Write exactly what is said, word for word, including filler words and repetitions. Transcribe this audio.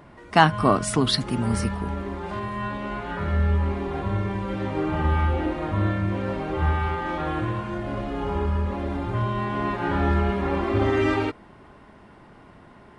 Kako slušati muziku?